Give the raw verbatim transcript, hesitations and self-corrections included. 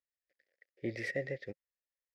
He decided to